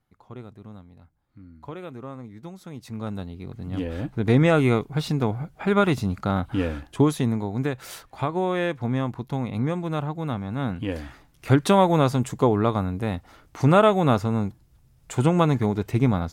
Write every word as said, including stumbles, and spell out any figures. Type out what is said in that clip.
거래가 늘어납니다. 음. 거래가 늘어나는 유동성이 증가한다는 얘기거든요. 예. 매매하기가 훨씬 더 활발해지니까 예. 좋을 수 있는 거고. 근데 과거에 보면 보통 액면 분할하고 나면은 예. 결정하고 나서는 주가 올라가는데 분할하고 나서는 조정받는 경우도 되게 많았어요.